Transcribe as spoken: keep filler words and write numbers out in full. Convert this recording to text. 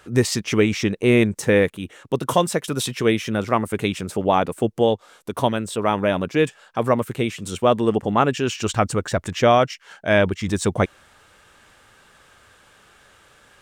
this situation in Turkey. But the context of the situation has ramifications for wider football. The comments around Real Madrid have ramifications as well. The Liverpool manager's just had to accept a charge, uh, which he did so quite